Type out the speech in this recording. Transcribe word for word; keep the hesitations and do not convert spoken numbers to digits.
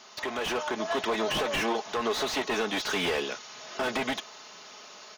majeurs que nous côtoyons chaque jour dans nos sociétés industrielles. Un début de